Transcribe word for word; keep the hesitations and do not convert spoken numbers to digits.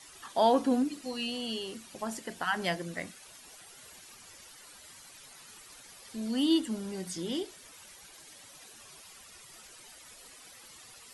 어, 도미구이. 어, 맛있겠다. 아니야, 근데. 구이 종류지?